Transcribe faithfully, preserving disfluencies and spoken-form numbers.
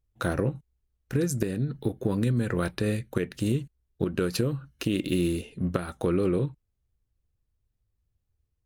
kato president okwonge me rwatte kwedgi odoco ki i bar kololo